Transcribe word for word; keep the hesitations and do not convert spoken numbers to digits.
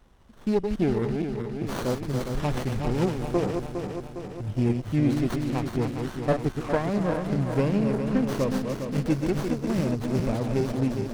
Here you Here you of the crime of conveying a princess into distant lands without his leave.